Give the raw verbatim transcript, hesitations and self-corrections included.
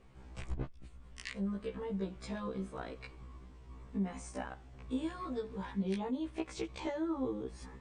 And look at my big toe is like messed up. Ew, Johnny, fix your toes.